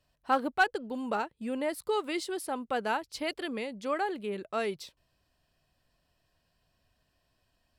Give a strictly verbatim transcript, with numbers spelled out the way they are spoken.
हघपत गुम्बा यूनेस्को विश्व सम्पदा क्षेत्रमे जोड़ल गेल अछि।